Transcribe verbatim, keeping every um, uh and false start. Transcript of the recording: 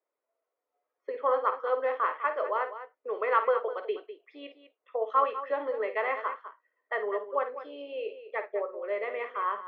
ซื้อโทรศัพท์เพิ่มด้วยค่ะถ้าเกิดว่าหนูไม่รับเบอร์ปกติพี่โทรเข้าอีกเครื่องนึงเลยก็ได้ค่ะแต่หนูรบกวนพี่อย่าโกรธหนูเลยได้ไหมคะ